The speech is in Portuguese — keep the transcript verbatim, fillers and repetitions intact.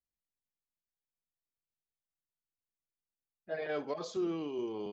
É, eu gosto.